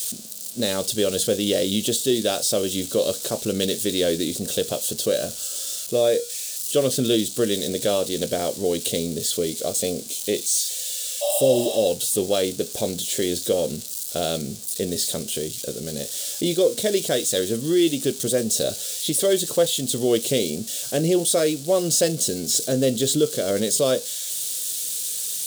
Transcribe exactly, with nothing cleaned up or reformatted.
now, to be honest, whether, yeah, you just do that so as you've got a couple of minute video that you can clip up for Twitter. Like, Jonathan Liu's brilliant in The Guardian about Roy Keane this week. I think it's full odd the way the punditry has gone um, in this country at the minute. You've got Kelly Cates there, who's a really good presenter. She throws a question to Roy Keane and he'll say one sentence and then just look at her, and it's like,